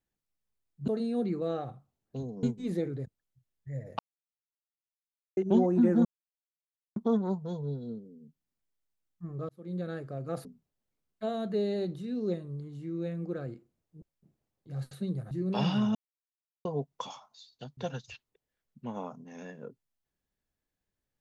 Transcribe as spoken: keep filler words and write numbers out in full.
ガソリンよりはうんうん。ディーゼルで、えー、うんうんうんを入れる、うんうんうんうん。うん、ガソリンじゃないから、ガソリンでじゅうえん、にじゅうえんぐらい安いんじゃない？ じゅう 年ああ、前。そうか。だったらちょっと、まあね、